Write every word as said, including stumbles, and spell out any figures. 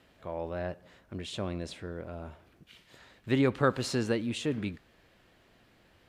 all that. I'm just showing this for uh, video purposes that you should be